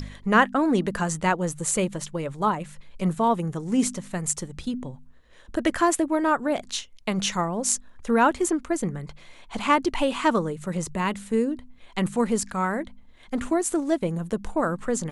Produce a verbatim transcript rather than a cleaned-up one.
not only because that was the safest way of life, involving the least offense to the people, but because they were not rich, and Charles, throughout his imprisonment, had had to pay heavily for his bad food and for his guard and towards the living of the poorer prisoners.